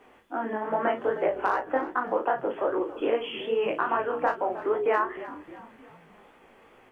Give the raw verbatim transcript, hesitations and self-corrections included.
În momentul de față am căutat o soluție și am ajuns la concluzia